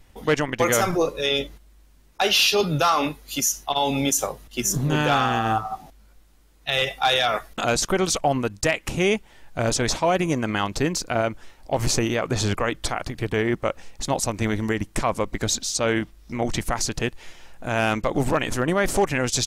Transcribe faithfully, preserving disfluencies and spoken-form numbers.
Where do you want me to For go? For example, uh, I shot down his own missile, his nah. uh, I R. Uh, Squiddle's on the deck here, uh, so he's hiding in the mountains. Um, obviously, yeah, this is a great tactic to do, but it's not something we can really cover because it's so multifaceted. Um, but we'll run it through anyway. Fortunato is just